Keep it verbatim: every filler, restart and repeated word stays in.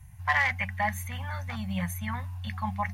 para detectar signos de ideación y comportamiento